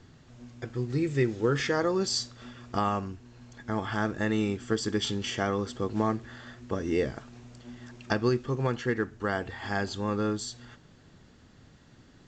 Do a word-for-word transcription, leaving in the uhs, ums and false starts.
I believe they were shadowless. Um, I don't have any first edition shadowless Pokemon, but yeah. I believe Pokemon Trader Brad has one of those.